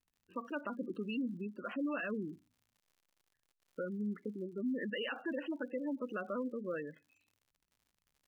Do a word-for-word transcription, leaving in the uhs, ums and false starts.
الفقرة بتاعت الأتوبيس دي بتبقى حلوة قوي. فكانت من ضمن. انت ايه أكتر رحلة فاكرها انت طلعتها وانت صغير؟